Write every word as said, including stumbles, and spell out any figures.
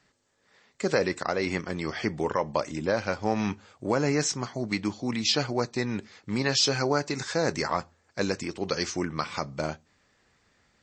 كذلك عليهم أن يحبوا الرب إلههم ولا يسمحوا بدخول شهوة من الشهوات الخادعة التي تضعف المحبة.